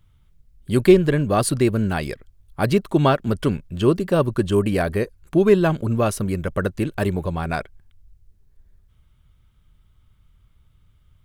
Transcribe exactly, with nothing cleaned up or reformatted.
யுகேந்திரன் வாசுதேவன் நாயர், அஜித் குமார் மற்றும் ஜோதிகாவுக்கு ஜோடியாக பூவெல்லம் உன் வாசம் என்ற படத்தில் அறிமுகமானார்.